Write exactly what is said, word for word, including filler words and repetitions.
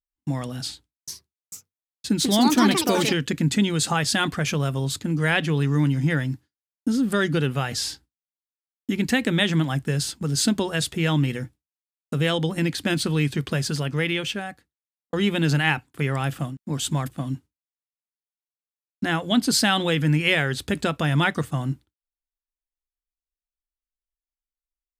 more or less. Since long-term exposure to continuous high sound pressure levels can gradually ruin your hearing, this is very good advice. You can take a measurement like this with a simple S P L meter, available inexpensively through places like Radio Shack, or even as an app for your iPhone or smartphone. Now, once a sound wave in the air is picked up by a microphone,